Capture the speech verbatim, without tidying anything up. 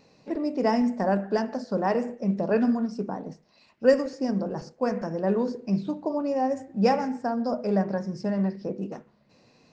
Permitirá instalar plantas solares en terrenos municipales, reduciendo las cuentas de la luz en sus comunidades y avanzando en la transición energética.